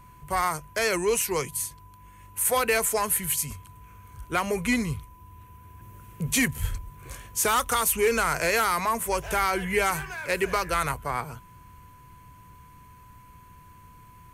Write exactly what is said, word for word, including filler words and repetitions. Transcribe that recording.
pa eh Rolls Royce, Ford F one fifty, Lamborghini, Jeep. Sa cars we na eh amanfo ta wia e de ba Ghana pa.